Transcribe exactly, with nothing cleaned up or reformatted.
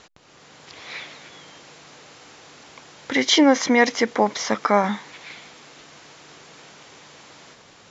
Причина смерти попса ка.